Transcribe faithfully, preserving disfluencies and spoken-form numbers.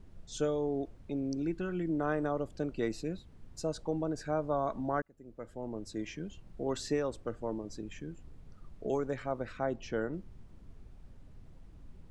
So in literally nine out of ten cases, SaaS companies have uh, marketing performance issues or sales performance issues, or they have a high churn,